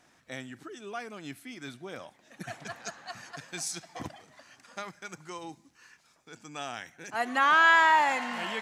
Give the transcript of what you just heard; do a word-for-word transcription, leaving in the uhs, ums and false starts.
And you're pretty light on your feet as well. So I'm going to go with a nine. A nine.